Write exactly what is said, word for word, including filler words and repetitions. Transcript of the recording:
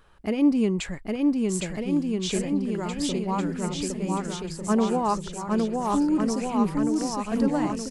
An Indian trip, an Indian trip, an Indian trip, an Indian drops of water, drops of water, on a walk, on a walk, on a walk, on a walk, a delay.